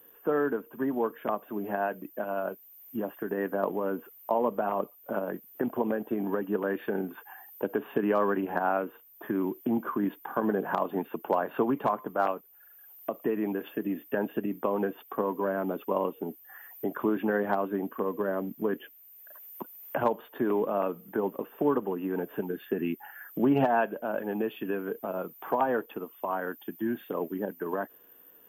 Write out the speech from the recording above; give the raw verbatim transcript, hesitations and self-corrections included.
third of three workshops we had uh, yesterday that was all about uh, implementing regulations that the city already has to increase permanent housing supply. So we talked about updating the city's density bonus program as well as an inclusionary housing program, which helps to uh, build affordable units in the city. We had uh, an initiative uh, prior to the fire to do so. We had direct